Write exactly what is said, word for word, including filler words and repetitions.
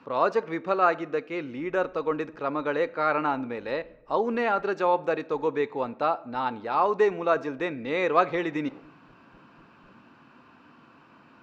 Project ವಿಫಲ ಆಗಿದ್ದಕ್ಕೆ leader ತಗೊಂಡಿದ್ ಕ್ರಮಗಳೇ ಕಾರಣ ಅಂದ್ಮೇಲೆ ಅವನೇ ಅದ್ರ ಜವಾಬ್ದಾರಿ ತಗೋಬೇಕು ಅಂತ ನಾನ್ ಯಾವುದೇ ಮುಲಾಜಿಲ್ದೆ ನೇರವಾಗಿ ಹೇಳಿದೀನಿ.